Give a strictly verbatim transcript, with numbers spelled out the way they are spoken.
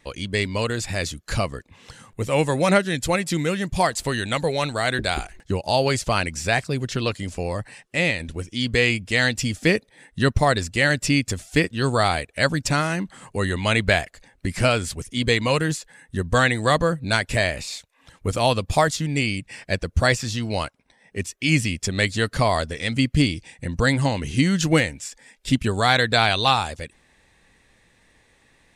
Well, eBay Motors has you covered. With over one hundred twenty-two million parts for your number one ride or die, you'll always find exactly what you're looking for. And with eBay Guarantee Fit, your part is guaranteed to fit your ride every time or your money back. Because with eBay Motors, you're burning rubber, not cash. With all the parts you need at the prices you want, it's easy to make your car the M V P and bring home huge wins. Keep your ride or die alive at